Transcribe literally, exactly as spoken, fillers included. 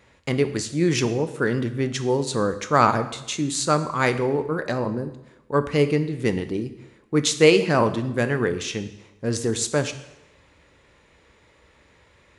and it was usual for individuals or a tribe to choose some idol or element or pagan divinity which they held in veneration as their special